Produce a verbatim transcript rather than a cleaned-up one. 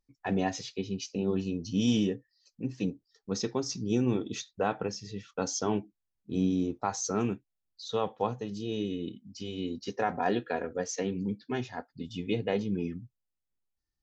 ameaças que a gente tem hoje em dia. Enfim, você conseguindo estudar para essa certificação e passando, sua porta de, de, de trabalho, cara, vai sair muito mais rápido, de verdade mesmo.